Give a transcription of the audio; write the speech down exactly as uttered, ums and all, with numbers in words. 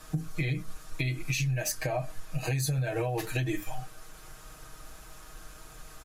et et Gymnasqa résonnent alors au gré des vents.